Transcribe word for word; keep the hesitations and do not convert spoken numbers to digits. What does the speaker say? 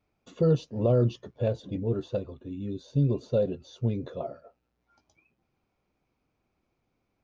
First large-capacity motorcycle to use single-sided swing car.